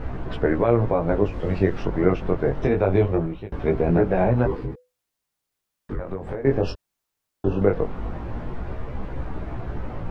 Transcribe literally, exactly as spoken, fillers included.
της περιβάλλον, ο Παναθηναϊκός τον είχε εξοπλώσει τότε τριάντα δύο χρόνια, είχε τριάντα ένα. τριάντα ένα. Να τον φέρει θα σου Ζουμπέρτο.